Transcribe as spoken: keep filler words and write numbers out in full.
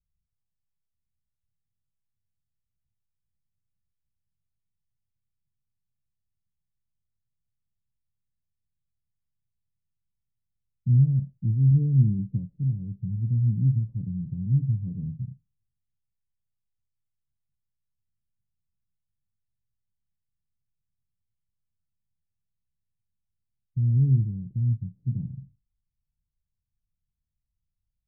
那也就是说，你小四把握成绩，但是你艺考考得很高，你艺考考多少分？两百六十多，加上小四百，